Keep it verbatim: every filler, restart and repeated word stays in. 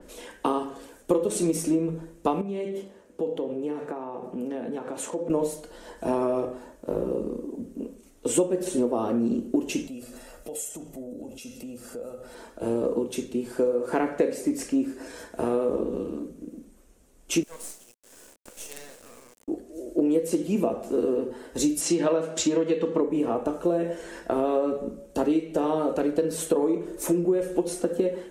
A proto si myslím, paměť, potom nějaká, nějaká schopnost uh, uh, zobecňování určitých postupů, určitých, uh, určitých charakteristických uh, činností. Umět se dívat, říct si, hele, v přírodě to probíhá takhle, tady, ta, tady ten stroj funguje v podstatě